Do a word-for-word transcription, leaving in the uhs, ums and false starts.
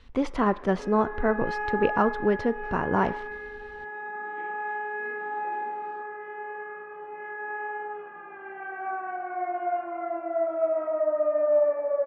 This type does not purpose to be outwitted by life.